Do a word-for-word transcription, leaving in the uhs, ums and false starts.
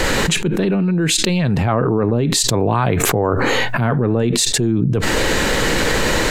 but they don't understand how it relates to life or how it relates to the